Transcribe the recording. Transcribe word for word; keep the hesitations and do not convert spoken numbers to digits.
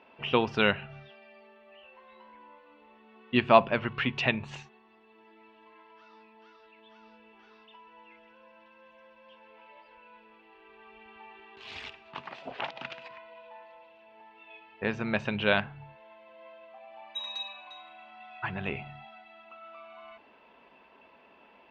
closer. Give up every pretense. There's a messenger. Finally.